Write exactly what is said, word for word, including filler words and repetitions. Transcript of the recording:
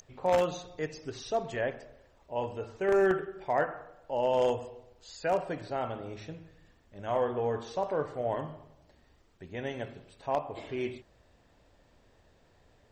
because it's the subject of the third part of self-examination in our Lord's Supper form, beginning at the top of page.